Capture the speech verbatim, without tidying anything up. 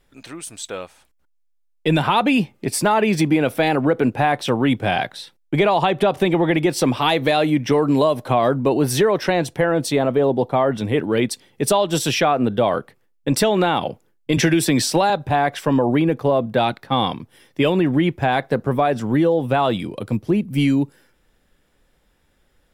through some stuff. In the hobby, it's not easy being a fan of ripping packs or repacks. We get all hyped up thinking we're going to get some high-value Jordan Love card, but with zero transparency on available cards and hit rates, it's all just a shot in the dark. Until now. Introducing Slab Packs from arena club dot com, the only repack that provides real value, a complete view